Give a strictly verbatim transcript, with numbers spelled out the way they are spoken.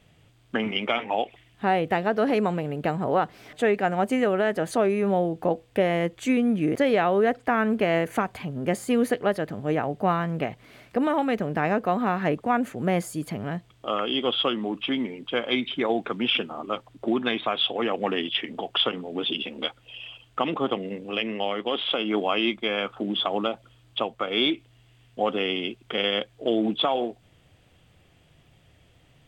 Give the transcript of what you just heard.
明年更好。係，大家都希望明年更好啊！最近我知道咧，就稅務局嘅專員，即係有一單嘅法庭嘅消息咧，就同佢有關嘅。咁啊，可唔可以同大家講下係關乎咩事情咧？誒，呢個稅務專員即係 A T O Commissioner 咧，管理晒所有我哋全國稅務嘅事情嘅。咁佢同另外嗰四位嘅副手咧，就俾我哋嘅澳洲